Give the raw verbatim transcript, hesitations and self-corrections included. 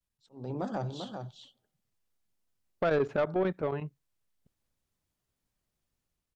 São bem bem baratos. baratos. Ué, essa é a boa então, hein?